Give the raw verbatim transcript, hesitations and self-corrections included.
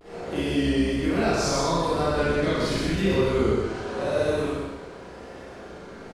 Et, et voilà, ça rentre dans le cadre, si je puis dire, de, euh,